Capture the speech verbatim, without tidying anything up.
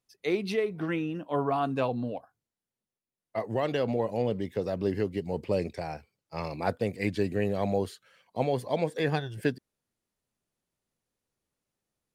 It's A J Green or Rondale Moore? Uh, Rondale Moore only because I believe he'll get more playing time. Um, I think A J Green almost, almost, almost eight hundred fifty